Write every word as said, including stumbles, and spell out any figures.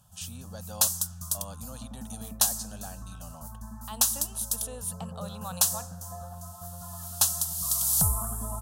She, whether uh, you know he did evade tax in a land deal or not. And since this is an early morning pod,